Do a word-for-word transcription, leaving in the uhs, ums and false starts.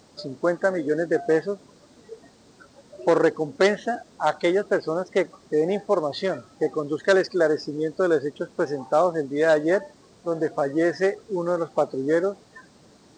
cincuenta millones de pesos por recompensa a aquellas personas que den información que conduzca al esclarecimiento de los hechos presentados el día de ayer, donde fallece uno de los patrulleros